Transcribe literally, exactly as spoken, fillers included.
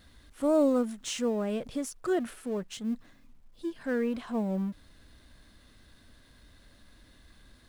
Full of joy at his good fortune, he hurried home.